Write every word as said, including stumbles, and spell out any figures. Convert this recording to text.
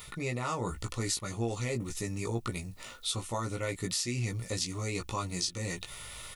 It took me an hour to place my whole head within the opening, so far that I could see him as he lay upon his bed.